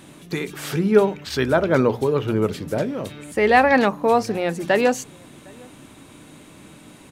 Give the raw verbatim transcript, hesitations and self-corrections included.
¿Este frío se largan los Juegos Universitarios? Se largan los Juegos Universitarios